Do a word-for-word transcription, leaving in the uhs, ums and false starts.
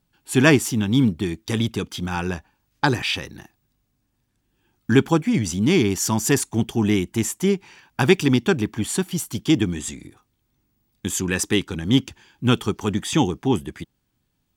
Cela est synonyme de qualité optimale à la chaîne. Le produit usiné est sans cesse contrôlé et testé avec les méthodes les plus sophistiquées de mesure. Sous l'aspect économique, notre production repose depuis